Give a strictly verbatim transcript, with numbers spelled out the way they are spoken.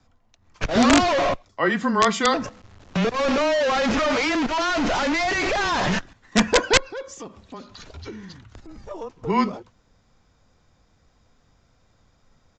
Hello? Are you from Russia? No, no, I'm from England, America! So fun. Who?